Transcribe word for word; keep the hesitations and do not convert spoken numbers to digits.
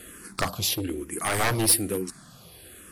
kakvi su ljudi. A ja mislim da